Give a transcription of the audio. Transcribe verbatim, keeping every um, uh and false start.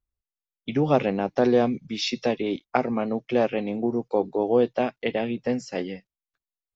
Hirugarren atalean bisitariei arma nuklearren inguruko gogoeta eragiten zaie.